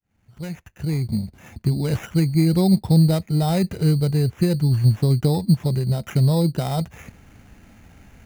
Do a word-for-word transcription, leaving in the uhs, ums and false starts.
Recht kriegen. Die U S-Regierung hundert Leute über die viertausend Soldaten von der Nationalgarde